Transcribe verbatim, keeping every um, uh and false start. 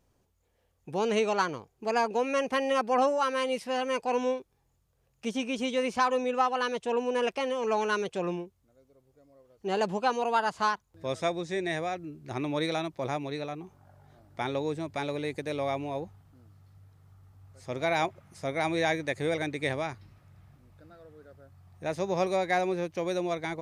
बंद हो गलान बोले गवर्नमेंट फैन बढ़ाऊ आम निष्पत्ति करमु किसी किसी जदि साड़ू मिलवा बोले आम चलमु ना क्या लगन आम चलमु ना भूखे मरवार सार बर्षा बुर्षी नहीं हवा धान मरीगलान पल्हा मरीगलान पान लगाऊँ पान लगे के लगामु आउ सरकार सरकार आम देखे टे हवा सब भल क्या चबे दमु और क्या